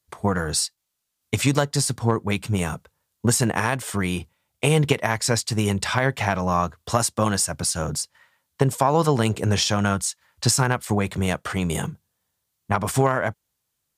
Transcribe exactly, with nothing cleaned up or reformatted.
Porters. If you'd like to support Wake Me Up, listen ad-free, and get access to the entire catalog plus bonus episodes, then follow the link in the show notes to sign up for Wake Me Up Premium. Now, before our ep-